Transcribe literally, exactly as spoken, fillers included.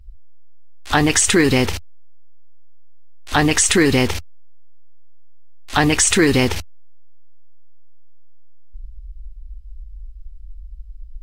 Unextruded. Unextruded. Unextruded.